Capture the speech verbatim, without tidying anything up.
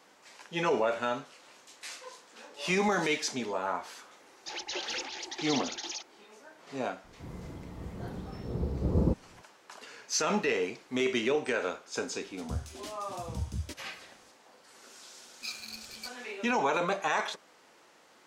You know what, hon? Humor makes me laugh. Humor. Yeah. Someday, maybe you'll get a sense of humor. Whoa. You know what? I'm actually...